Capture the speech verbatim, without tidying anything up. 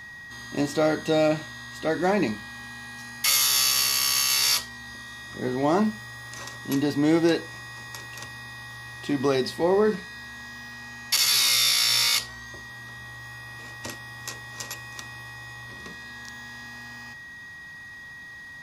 and start uh, start grinding. There's one. You just move it two blades forward.